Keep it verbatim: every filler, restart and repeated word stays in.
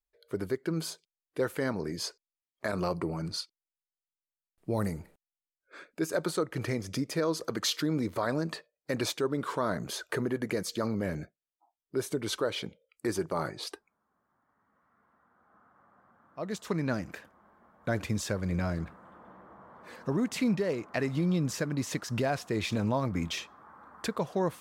for the victims, their families, and loved ones. Warning: this episode contains details of extremely violent and disturbing crimes committed against young men. Listener discretion is advised. August twenty-ninth, nineteen seventy-nine. A routine day at a Union seventy-six gas station in Long Beach took a horrifying